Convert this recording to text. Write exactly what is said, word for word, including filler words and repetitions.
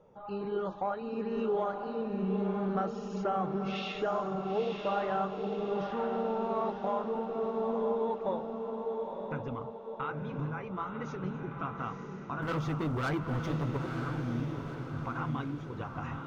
الخير وإن مسه الشر فيئوس قنوط। तर्जुमा, आदमी भलाई मांगने से नहीं उठता था और अगर उसे कोई बुराई पहुंचे तो बहुत बड़ा मायूस हो जाता है।